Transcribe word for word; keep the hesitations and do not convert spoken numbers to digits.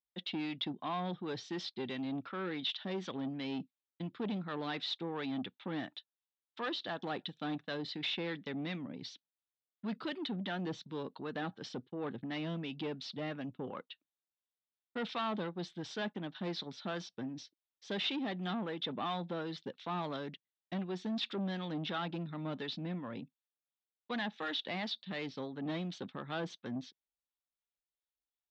Gratitude to all who assisted and encouraged Hazel and me in putting her life story into print. First, I'd like to thank those who shared their memories. We couldn't have done this book without the support of Naomi Gibbs Davenport. Her father was the second of Hazel's husbands, so she had knowledge of all those that followed and was instrumental in jogging her mother's memory. When I first asked Hazel the names of her husbands,